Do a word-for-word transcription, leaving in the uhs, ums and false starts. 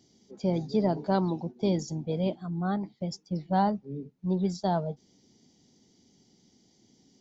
yagiraga mu guteza imbere Amani Festival n'ibizaba